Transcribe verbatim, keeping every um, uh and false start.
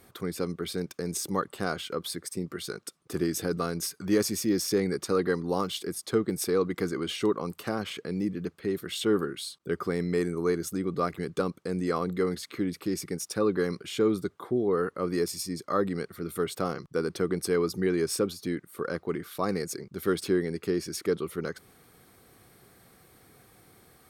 twenty-seven percent, and Smart Cash up sixteen percent. Today's headlines. The S E C is saying that Telegram launched its token sale because it was short on cash and needed to pay for servers. Their claim, made in the latest legal document dump and the ongoing securities case against Telegram, shows the core of the S E C's argument for the first time, that the token sale was merely a substitute for equity financing. The first hearing in the case is scheduled for next